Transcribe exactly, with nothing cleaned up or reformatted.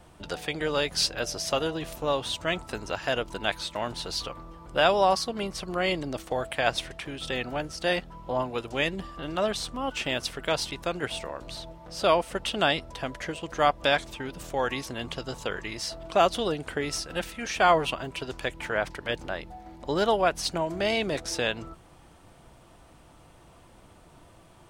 the Finger Lakes as the southerly flow strengthens ahead of the next storm system. That will also mean some rain in the forecast for Tuesday and Wednesday, along with wind and another small chance for gusty thunderstorms. So, for tonight, temperatures will drop back through the forties and into the thirties, clouds will increase, and a few showers will enter the picture after midnight. A little wet snow may mix in,